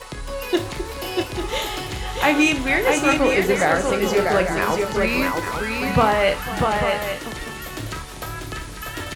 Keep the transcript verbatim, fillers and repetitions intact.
I mean, weirdness circle is embarrassing because you have to like mouth breathe, but but.